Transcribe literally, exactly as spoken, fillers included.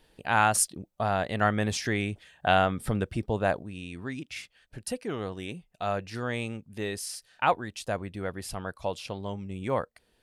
asked uh, in our ministry um, from the people that we reach, particularly uh, during this outreach that we do every summer called Shalom New York.